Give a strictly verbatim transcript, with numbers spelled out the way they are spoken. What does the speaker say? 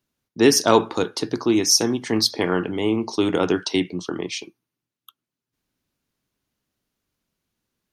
This output typically is semi-transparent and may include other tape information.